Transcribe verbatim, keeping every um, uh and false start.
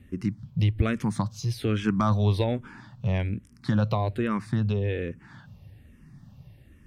Des, des plaintes sont sorties sur Gilbert Rozon, euh, qui a tenté en fait de